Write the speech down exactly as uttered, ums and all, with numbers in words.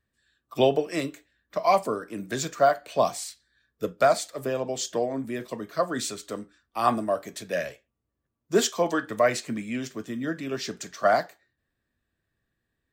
Global Incorporated to offer Invisitrack Plus, the best available stolen vehicle recovery system on the market today. This covert device can be used within your dealership to track,